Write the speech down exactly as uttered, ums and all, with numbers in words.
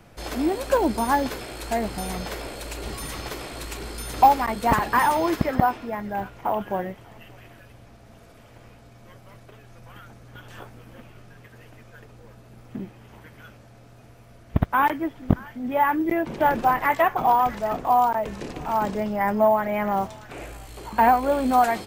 I'm gonna go buy her hand. Oh my god, I always get lucky on the teleporter. I just, yeah, I'm just start buying. I got the all the, oh, I, oh dang it, I'm low on ammo. I don't really know what I